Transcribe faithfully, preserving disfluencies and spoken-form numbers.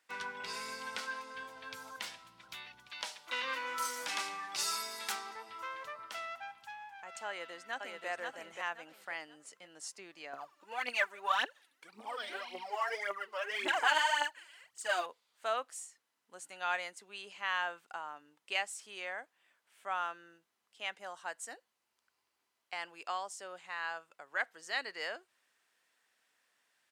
I tell you, there's nothing you, there's better nothing than having nothing friends in the studio. Good morning, everyone. Good morning. Good morning, everybody. So, folks, listening audience, we have um, guests here from Camp Hill Hudson, and we also have a representative